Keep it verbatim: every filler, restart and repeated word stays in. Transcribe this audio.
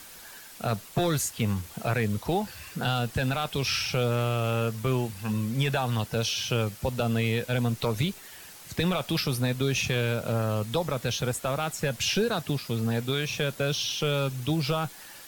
polskim rynku. Ten ratusz był niedawno też poddany remontowi. W tym ratuszu znajduje się dobra też restauracja. Przy ratuszu znajduje się też duża